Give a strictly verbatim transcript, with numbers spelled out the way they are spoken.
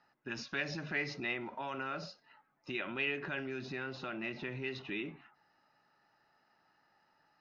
The specific name honors the American Museum of Natural History.